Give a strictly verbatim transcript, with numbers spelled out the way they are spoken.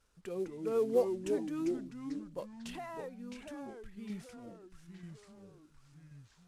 Don't know what to do, but tear you to pieces.